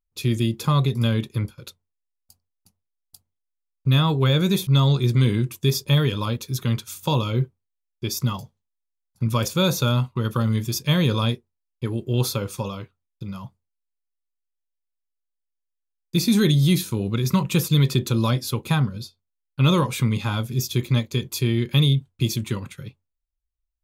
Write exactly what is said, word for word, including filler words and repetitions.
to the target node input. Now, wherever this null is moved, this area light is going to follow this null. And vice versa, wherever I move this area light, it will also follow the null. This is really useful, but it's not just limited to lights or cameras. Another option we have is to connect it to any piece of geometry.